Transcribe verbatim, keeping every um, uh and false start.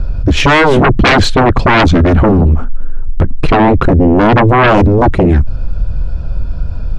The shoes were placed in a closet at home, but Carol could not avoid looking at them.